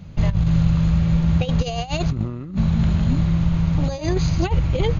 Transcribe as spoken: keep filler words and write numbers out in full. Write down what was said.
They did? Mm-hmm. Loose? What is